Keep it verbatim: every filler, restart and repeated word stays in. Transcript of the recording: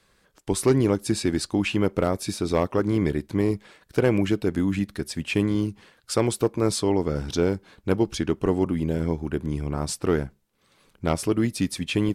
V poslední lekci si vyzkoušíme práci se základními rytmy, které můžete využít ke cvičení, k samostatné sólové hře nebo při doprovodu jiného hudebního nástroje. Následující cvičení